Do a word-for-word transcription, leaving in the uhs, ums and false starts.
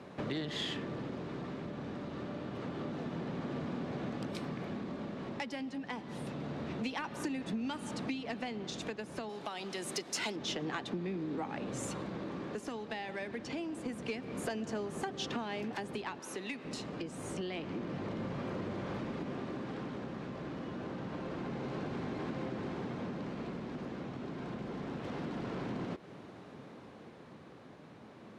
Dish. Addendum F. The Absolute must be avenged for the Soulbinder's detention at Moonrise. The Soulbearer retains his gifts until such time as the Absolute is slain.